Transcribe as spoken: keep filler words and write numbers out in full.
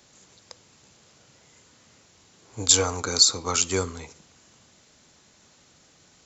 джанго освобожденный